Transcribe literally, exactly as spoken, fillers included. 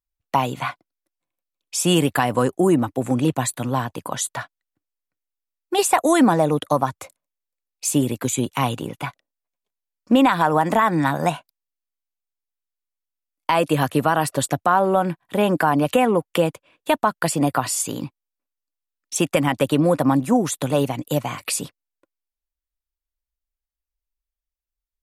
Päivä. Siiri kaivoi uimapuvun lipaston laatikosta. Missä uimalelut ovat? Siiri kysyi äidiltä. Minä haluan rannalle. Äiti haki varastosta pallon, renkaan ja kellukkeet ja pakkasi ne kassiin. Sitten hän teki muutaman juustoleivän evääksi.